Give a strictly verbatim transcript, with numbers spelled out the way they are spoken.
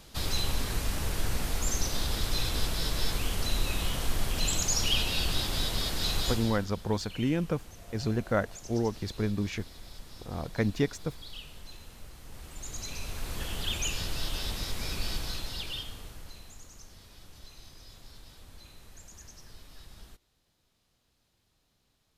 Понимать запросы клиентов, извлекать уроки из предыдущих а, контекстов.